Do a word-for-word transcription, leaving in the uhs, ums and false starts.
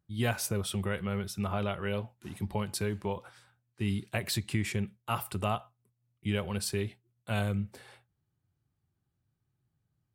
yes, there were some great moments in the highlight reel that you can point to, but the execution after that, you don't want to see. Um,